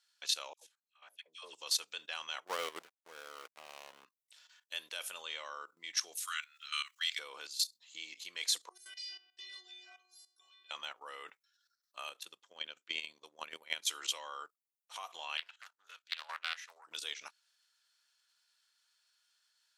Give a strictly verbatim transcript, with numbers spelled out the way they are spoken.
myself. I think both of us have been down that road where, um, and definitely our mutual friend uh, Rigo has he he makes a profession daily out of going down that road uh, to the point of being the one who answers our hotline, the, you know, our national organization